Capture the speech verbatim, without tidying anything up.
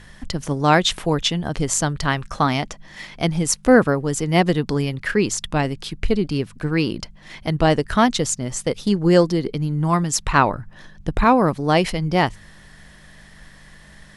of the large fortune of his sometime client, and his fervor was inevitably increased by the cupidity of greed, and by the consciousness that he wielded an enormous power, the power of life and death.